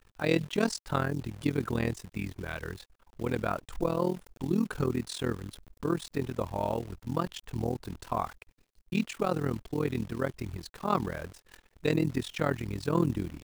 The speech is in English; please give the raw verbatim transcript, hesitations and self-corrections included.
I had just time to give a glance at these matters when about twelve blue-coated servants burst into the hall with much tumult and talk, each rather employed in directing his comrades than in discharging his own duty.